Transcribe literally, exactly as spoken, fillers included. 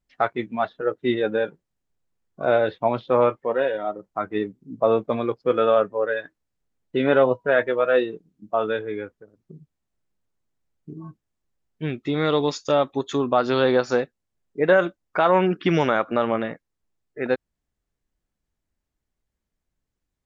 সাকিব মাশরাফি এদের আহ, সমস্যা হওয়ার পরে আর সাকিব বাধ্যতামূলক চলে যাওয়ার পরে টিমের অবস্থা একেবারেই বাজে হয়ে গেছে আর কি। হম, টিমের অবস্থা প্রচুর বাজে হয়ে গেছে। এটার কারণ কি মনে হয় আপনার, মানে এটা